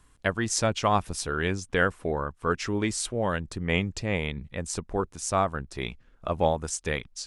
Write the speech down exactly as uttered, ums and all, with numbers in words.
Every such officer is, therefore, virtually sworn to maintain and support the sovereignty of all the states.